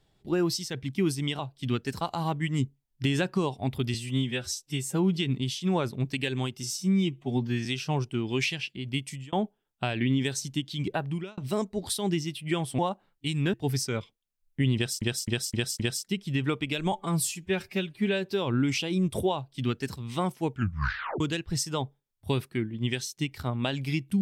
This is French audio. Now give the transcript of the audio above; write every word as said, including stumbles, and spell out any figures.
pourrait aussi s'appliquer aux Émirats, qui doit être arabes unis. Des accords entre des universités saoudiennes et chinoises ont également été signés pour des échanges de recherche et d'étudiants. À l'université King Abdullah, vingt pour cent des étudiants sont chinois et neuf professeurs. Université qui développe également un supercalculateur, le Shaheen trois, qui doit être vingt fois plus le modèle précédent. Preuve que l'université craint malgré tout